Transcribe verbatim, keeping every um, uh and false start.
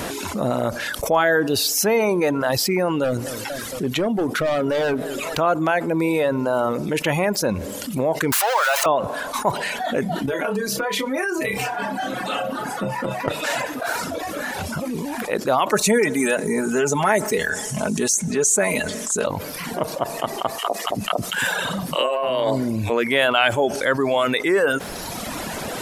uh, choir to sing, and I see on the the Jumbotron there, Todd McNamee and uh, Mister Hansen walking forward. I thought, oh, they're going to do special music. The opportunity, that there's a mic there. I'm just just saying. So, oh, well, again, I hope everyone is